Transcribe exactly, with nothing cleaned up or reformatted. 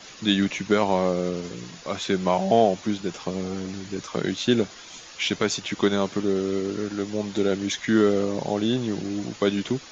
des youtubeurs euh, assez marrants en plus d'être euh, d'être utiles. Je sais pas si tu connais un peu le, le monde de la muscu euh, en ligne ou, ou pas du tout.